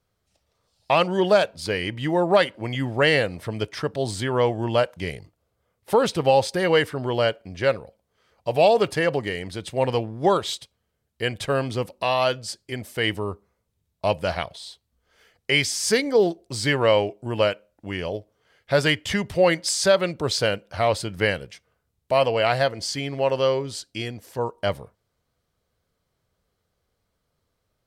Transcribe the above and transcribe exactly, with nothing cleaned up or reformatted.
On roulette, Zabe, you were right when you ran from the triple zero roulette game. First of all, stay away from roulette in general. Of all the table games, it's one of the worst in terms of odds in favor of the house. A single zero roulette wheel has a two point seven percent house advantage. By the way, I haven't seen one of those in forever.